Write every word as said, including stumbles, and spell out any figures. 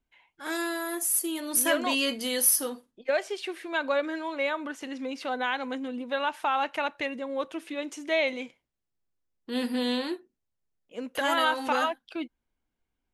Ah, sim, eu não E eu não, sabia disso. eu assisti o filme agora, mas não lembro se eles mencionaram, mas no livro ela fala que ela perdeu um outro fio antes dele. Uhum. Então ela fala Caramba. que o